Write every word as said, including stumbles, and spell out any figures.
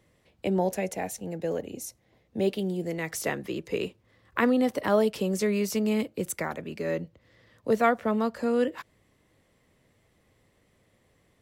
and multitasking abilities, making you the next M V P. I mean, if the L A Kings are using it, it's gotta be good. With our promo code